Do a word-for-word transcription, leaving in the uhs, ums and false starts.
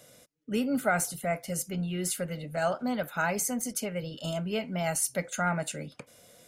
Leidenfrost effect has been used for the development of high-sensitivity ambient mass spectrometry.